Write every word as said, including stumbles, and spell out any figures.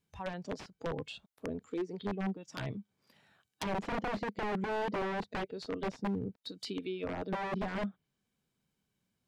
parental support for increasingly longer time. And sometimes you can read in newspapers or listen to T V or other media